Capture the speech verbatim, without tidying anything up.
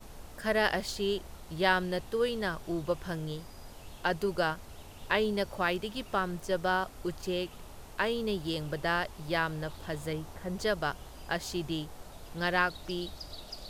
ꯈꯔ ꯑꯁꯤ ꯌꯥꯝꯅ ꯇꯣꯏꯅ ꯎꯕ ꯐꯪꯢ, ꯑꯗꯨꯒ ꯑꯩꯅ ꯈ꯭ꯋꯥꯏꯗꯒꯤ ꯄꯥꯝꯖꯕ ꯎꯆꯦꯛ ꯑꯩꯅ ꯌꯦꯡꯕꯗ ꯌꯥꯝꯅ ꯐꯖꯩ ꯈꯟꯖꯕ ꯑꯁꯤꯗꯤ ꯉꯥꯔꯥꯛꯄꯤ